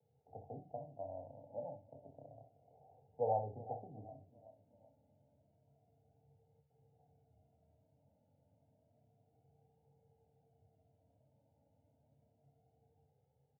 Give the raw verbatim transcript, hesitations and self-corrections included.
Ça fait vite, hein. Ben, voilà, ça fait pas... Tu vas avoir un effet surprise aussi.